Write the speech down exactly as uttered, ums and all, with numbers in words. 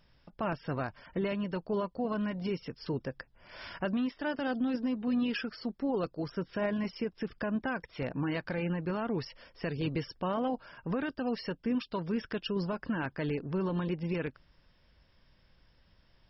Пасова Леонида Кулакова на десять суток. Администратор одной из найбуйнейшых суполак у сацыяльнай сетцы ВКонтакте «Моя краіна Беларусь» Сергей Беспалаў выратаваўся тым, што выскачыў з вакна, калі выламалі дзверы